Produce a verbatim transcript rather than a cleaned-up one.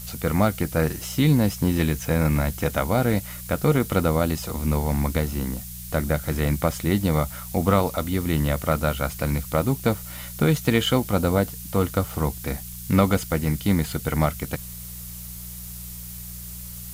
супермаркета сильно снизили цены на те товары, которые продавались в новом магазине. Тогда хозяин последнего убрал объявление о продаже остальных продуктов, то есть решил продавать только фрукты. Но господин Ким из супермаркета